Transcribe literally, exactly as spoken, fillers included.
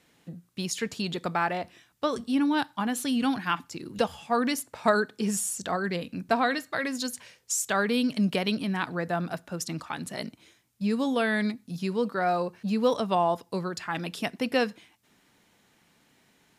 be strategic about it. But you know what? Honestly, you don't have to. The hardest part is starting. The hardest part is just starting and getting in that rhythm of posting content. You will learn, you will grow, you will evolve over time. I can't think of